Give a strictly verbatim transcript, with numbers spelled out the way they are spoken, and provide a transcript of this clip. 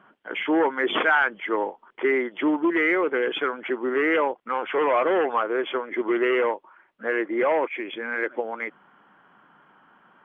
suo messaggio che il giubileo deve essere un giubileo non solo a Roma, deve essere un giubileo nelle diocesi, nelle comunità.